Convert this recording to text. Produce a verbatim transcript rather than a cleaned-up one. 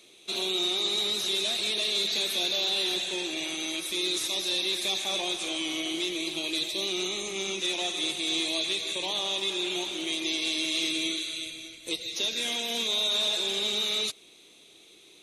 أنزل إليك فلا يكن في صدرك حرج منه لتنذر به وذكرى للمؤمنين اتبعوا ما